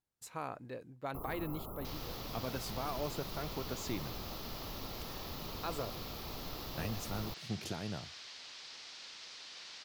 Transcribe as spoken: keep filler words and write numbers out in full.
Haar. Der waren beide nicht bei Juve. Aber das war aus der Frankfurter Szene. Hazard. Nein, das war wirklich ein kleiner.